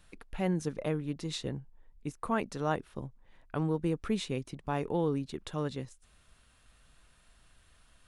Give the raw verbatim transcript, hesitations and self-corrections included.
pens of erudition is quite delightful and will be appreciated by all Egyptologists.